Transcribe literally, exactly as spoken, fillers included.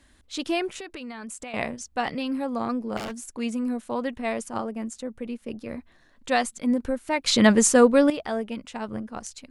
She came tripping downstairs, buttoning her long gloves, squeezing her folded parasol against her pretty figure, dressed in the perfection of a soberly elegant traveling costume.